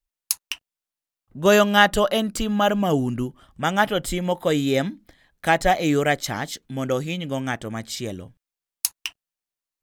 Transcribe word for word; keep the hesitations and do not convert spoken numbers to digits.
Goyo ng'ato en tim mar mahundu ma ng'ato timo koyiem kata e yor achach mondo ohinygo ng'ato machielo.